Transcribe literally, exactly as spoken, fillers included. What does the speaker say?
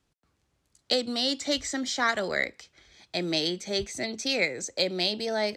It may take some shadow work. It may take some tears. It may be like,